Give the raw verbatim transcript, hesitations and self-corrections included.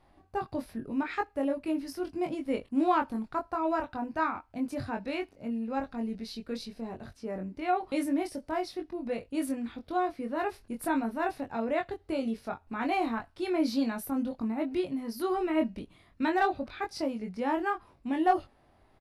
تقفل. وما حتى لو كان في صورة ما إذا مواطن قطع ورقة نتاع انتخابات، الورقة اللي باش يكرشي فيها الاختيار نتاعو لازمهاش تطايش في البوبال، لازم نحطوها في ظرف يتسمى ظرف الأوراق التالفة. معناها كيما يجينا صندوق معبي نهزوه معبي، ما نروحوا بحد شيء لديارنا وما نلوحوا